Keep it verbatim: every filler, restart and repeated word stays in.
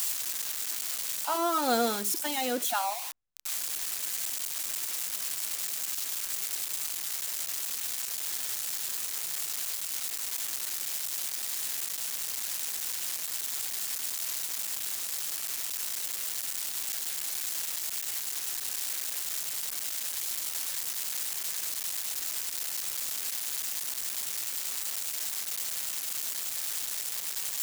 嗯，西班牙油条。